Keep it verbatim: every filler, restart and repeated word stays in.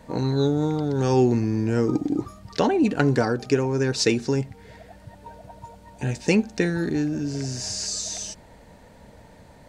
Um, oh no. Don't I need On Guard to get over there safely? And I think there is...